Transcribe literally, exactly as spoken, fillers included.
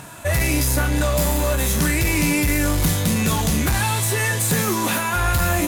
I know what is real. No mountain too high,